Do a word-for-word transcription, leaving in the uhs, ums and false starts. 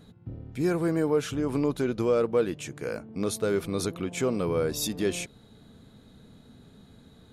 Первыми вошли внутрь два арбалетчика, наставив на заключенного, сидящего